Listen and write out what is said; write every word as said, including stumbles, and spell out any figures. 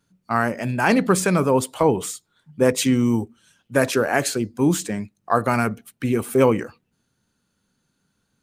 All right. And ninety percent of those posts that you that you're actually boosting are going to be a failure.